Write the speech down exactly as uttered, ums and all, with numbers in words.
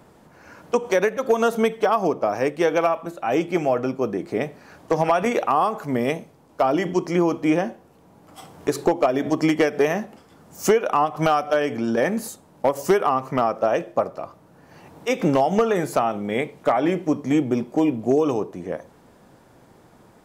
तो केरेटोकोनस में क्या होता है कि अगर आप इस आई के मॉडल को देखें तो हमारी आंख में काली पुतली होती है, इसको काली पुतली कहते हैं, फिर आंख में आता है एक लेंस और फिर आंख में आता है एक पर्दा। एक नॉर्मल इंसान में काली पुतली बिल्कुल गोल होती है,